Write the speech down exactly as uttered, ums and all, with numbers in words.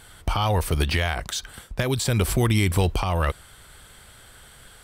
power for the jacks. That would send a forty-eight volt power out.